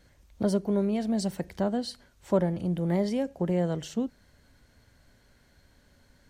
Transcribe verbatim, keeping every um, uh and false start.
Les economies més afectades foren Indonèsia, Corea del Sud,